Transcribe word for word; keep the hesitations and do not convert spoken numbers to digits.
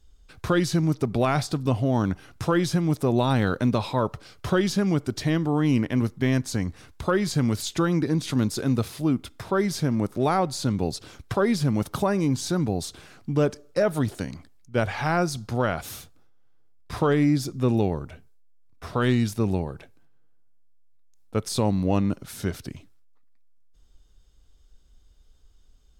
Praise him with the blast of the horn. Praise him with the lyre and the harp. Praise him with the tambourine and with dancing. Praise him with stringed instruments and the flute. Praise him with loud cymbals. Praise him with clanging cymbals. Let everything that has breath praise the Lord. Praise the Lord. That's Psalm one fifty.